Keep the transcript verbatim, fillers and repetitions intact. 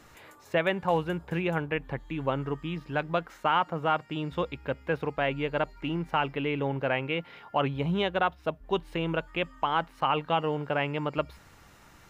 Seven thousand three hundred thirty one rupees, लगभग सात हज़ार तीन सौ इकतीस रुपये आएगी अगर आप तीन साल के लिए लोन कराएंगे। और यहीं अगर आप सब कुछ सेम रख के पाँच साल का लोन कराएंगे, मतलब